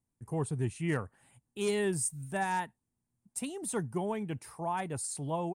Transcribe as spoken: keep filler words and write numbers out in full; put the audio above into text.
the course of this year is that teams are going to try to slow